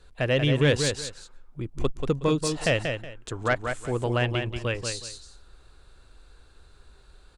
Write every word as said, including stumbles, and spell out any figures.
At any, At any risk, risk, we put, we put the boat's, boat's head direct, direct for the landing, landing place. place.